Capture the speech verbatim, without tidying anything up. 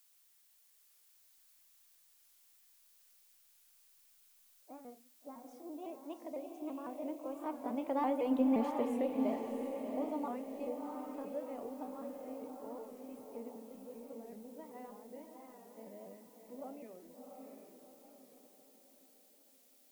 Evet, yani şimdi ne kadar içine malzeme koysak da ne kadar zenginleştirsek de o zamanki tadı ve o zamanki o hislerimizi, duygularımızı herhalde eee, bulamıyoruz.